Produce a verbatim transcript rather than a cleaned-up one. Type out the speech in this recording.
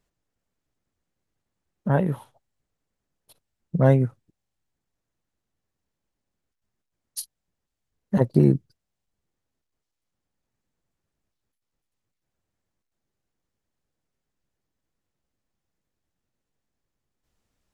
ايوه. ايوه. اكيد.